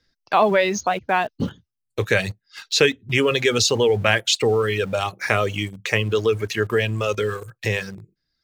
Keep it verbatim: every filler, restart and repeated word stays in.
always like that. Okay. So do you want to give us a little backstory about how you came to live with your grandmother and